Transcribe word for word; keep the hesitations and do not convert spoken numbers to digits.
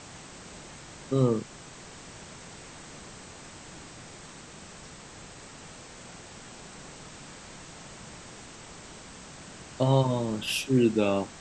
嗯。哦，是的。